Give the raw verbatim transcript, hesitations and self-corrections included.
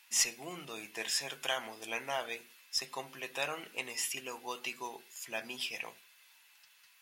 Segundo y tercer tramo de la nave se completaron en estilo gótico flamígero.